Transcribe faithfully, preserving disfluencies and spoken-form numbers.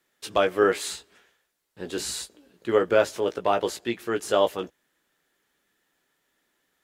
by verse and just do our best to let the Bible speak for itself. And